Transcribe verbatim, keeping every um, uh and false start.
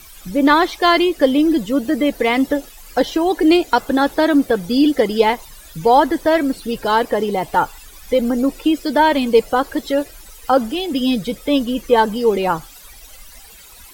विनाशकारी कलिंग जुद्ध दे परैंत्त अशोक ने अपना धर्म तब्दील करियै बौद्ध धर्म स्वीकार करी लैता ते मनुक्खी सुधारें दे पक्ख च अग्गें दियें जित्तें गी त्यागी ओड़ेआ।